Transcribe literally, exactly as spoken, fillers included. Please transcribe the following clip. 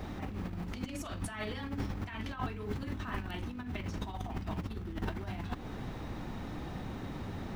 จริงๆสนใจเรื่องการที่เราไปดูพืชพันธุ์อะไรที่มันเป็นเฉพาะของท้องถิ่นอยู่แล้วด้วยค่ะ